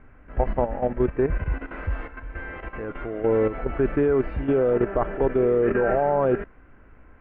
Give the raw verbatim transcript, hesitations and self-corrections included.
je pense en, en beauté. Et pour euh, compléter aussi euh, le parcours de Laurent et